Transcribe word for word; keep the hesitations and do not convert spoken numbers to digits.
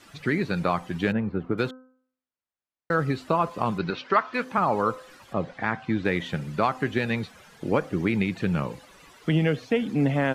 And Doctor Jennings is with us to share his thoughts on the destructive power of accusation. Doctor Jennings, what do we need to know? Well, you know, Satan has